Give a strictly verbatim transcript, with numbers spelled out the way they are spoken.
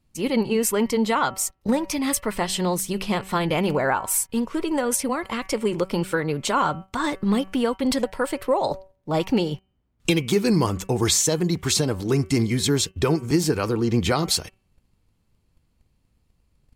You didn't use LinkedIn Jobs. LinkedIn has professionals you can't find anywhere else, including those who aren't actively looking for a new job, but might be open to the perfect role, like me. In a given month, over seventy percent of LinkedIn users don't visit other leading job sites.